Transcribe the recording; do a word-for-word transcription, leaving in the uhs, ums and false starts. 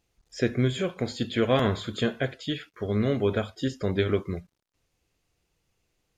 Cette mesure constituera un soutien actif pour nombre d'artistes en développement.